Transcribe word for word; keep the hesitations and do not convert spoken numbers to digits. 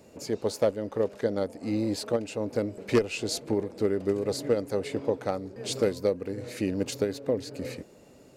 Postawią kropkę nad i i skończą ten pierwszy spór, który był, rozpętał się po Cannes, czy to jest dobry film, czy to jest polski film.